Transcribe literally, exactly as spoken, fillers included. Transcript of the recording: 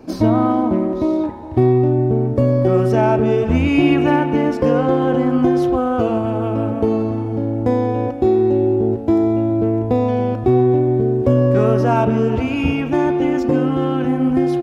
songs, 'cause I believe that there's good in this world, 'cause I believe that there's good in this world.